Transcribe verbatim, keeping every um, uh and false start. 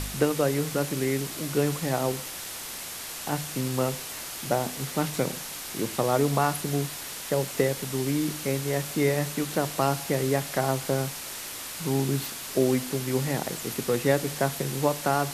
dando aí aos brasileiros um ganho real acima da inflação. E o salário máximo, que é o teto do I N S S, ultrapasse aí a casa dos oito mil reais. Esse projeto está sendo votado